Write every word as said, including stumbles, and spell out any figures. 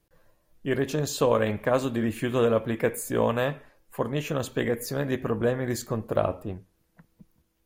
Il recensore in caso di rifiuto dell'applicazione fornisce una spiegazione dei problemi riscontrati.